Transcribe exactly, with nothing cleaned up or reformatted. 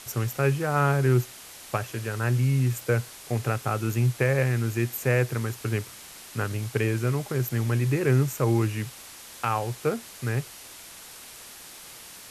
são estagiários, faixa de analista, contratados internos, etcétera. Mas, por exemplo, na minha empresa eu não conheço nenhuma liderança hoje alta, né?